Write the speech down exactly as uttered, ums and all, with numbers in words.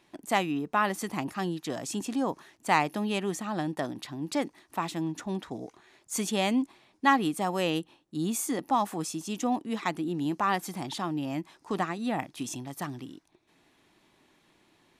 在与巴勒斯坦抗议者星期六在东耶路撒冷等城镇发生冲突。此前，那里在为疑似报复袭击中遇害的一名巴勒斯坦少年库达伊尔举行了葬礼。